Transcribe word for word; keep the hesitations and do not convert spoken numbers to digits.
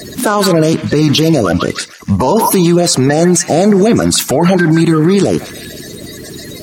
two thousand eight Beijing Olympics, both the U S men's and women's four hundred meter relay